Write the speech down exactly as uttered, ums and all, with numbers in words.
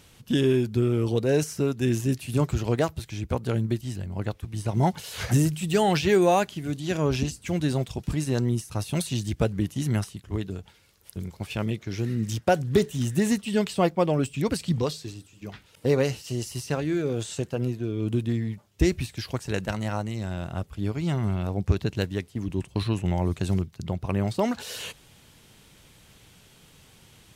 de Rodez, des étudiants que je regarde, parce que j'ai peur de dire une bêtise, là, ils me regardent tout bizarrement, des étudiants en G E A, qui veut dire gestion des entreprises et administration, si je dis pas de bêtises. Merci Chloé de, de me confirmer que je ne dis pas de bêtises. Des étudiants qui sont avec moi dans le studio, parce qu'ils bossent, ces étudiants. Et ouais, c'est, c'est sérieux euh, cette année de, de D U T, puisque je crois que c'est la dernière année euh, a priori, hein, avant peut-être la vie active ou d'autres choses, on aura l'occasion de, peut-être d'en parler ensemble.